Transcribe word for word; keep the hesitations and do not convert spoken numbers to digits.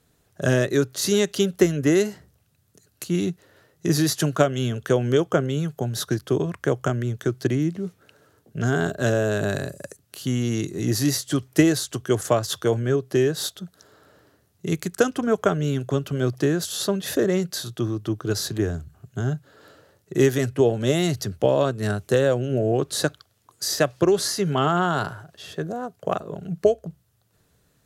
é, eu tinha que entender que existe um caminho que é o meu caminho como escritor, que é o caminho que eu trilho, né? É, que existe o texto que eu faço, que é o meu texto, e que tanto o meu caminho quanto o meu texto são diferentes do, do Graciliano, né? Eventualmente podem até um ou outro se, se aproximar, chegar a, um pouco